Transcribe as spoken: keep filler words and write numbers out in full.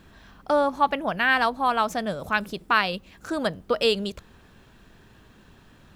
เออพอเป็นหัวหน้าแล้วพอเราเสนอความคิดไปคือเหมือนตัวเองมี